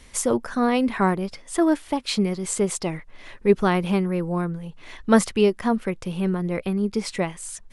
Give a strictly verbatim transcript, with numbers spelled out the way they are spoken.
"So kind-hearted, so affectionate a sister," replied Henry warmly. "Must be a comfort to him under any distress."